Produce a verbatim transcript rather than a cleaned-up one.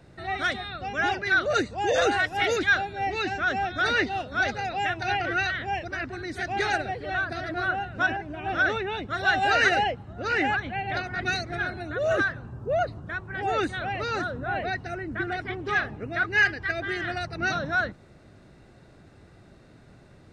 Rồi, Quân mình. Ui, ui, ui, ui. Rồi, rồi, rồi. Xem ta tầm hạ. Con này Quân mình sẽ chưa rồi. Ta tầm hạ. Rồi, rồi, rồi. Rồi, rồi. Ta tầm hạ. Ui. Ui, ui. Rồi, cháu Linh chưa lo tung thôi. Đừng ngọt ngàn, cháu Vy nó lo tầm hạ.